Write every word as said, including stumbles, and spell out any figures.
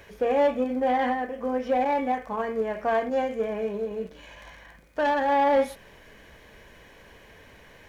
Sėdi mergužėlė, ko nieko neveik. Pas